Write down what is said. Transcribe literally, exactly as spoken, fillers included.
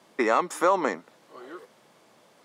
I'm filming.